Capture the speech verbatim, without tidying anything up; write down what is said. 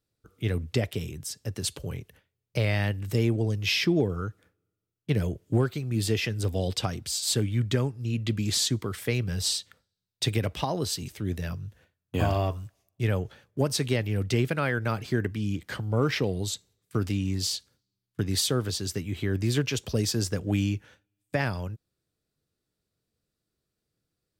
you know, decades at this point, and they will ensure, you know, working musicians of all types. So you don't need to be super famous to get a policy through them. Yeah. Um, you know, once again, you know, Dave and I are not here to be commercials for these, for these services that you hear. These are just places that we found.